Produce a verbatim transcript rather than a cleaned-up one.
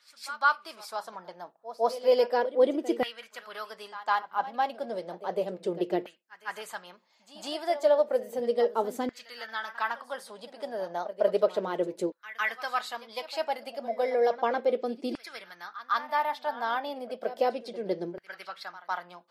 ശുഭാപ്തി വിശ്വാസമുണ്ടെന്നും ഓസ്ട്രേലിയക്കാർ ഒരുമിച്ച് കൈവരിച്ച പുരോഗതിയിൽ താൻ അഭിമാനിക്കുന്നുവെന്നും അദ്ദേഹം ചൂണ്ടിക്കാട്ടി. അതേസമയം ജീവിത ചെലവ് പ്രതിസന്ധികൾ അവസാനിച്ചിട്ടില്ലെന്നാണ് കണക്കുകൾ സൂചിപ്പിക്കുന്നതെന്ന് പ്രതിപക്ഷം ആരോപിച്ചു. അടുത്ത വർഷം ലക്ഷ്യപരിധിക്ക് മുകളിലുള്ള പണപ്പെരുപ്പം തിരിച്ചുവരുമെന്ന് അന്താരാഷ്ട്ര നാണയനിധി പ്രഖ്യാപിച്ചിട്ടുണ്ടെന്നും പ്രതിപക്ഷം പറഞ്ഞു.